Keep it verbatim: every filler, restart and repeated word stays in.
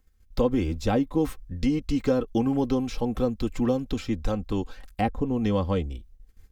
তবে জাইকোভ ডি টিকার অনুমোদন সংক্রান্ত চূড়ান্ত সিদ্ধান্ত এখনও নেওয়া হয়নি।